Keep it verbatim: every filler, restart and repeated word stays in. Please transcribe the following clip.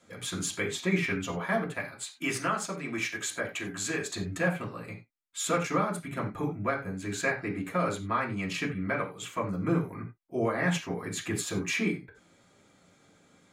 since space stations or habitats is not something we should expect to exist indefinitely. Such rods become potent weapons exactly because mining and shipping metals from the moon or asteroids gets so cheap.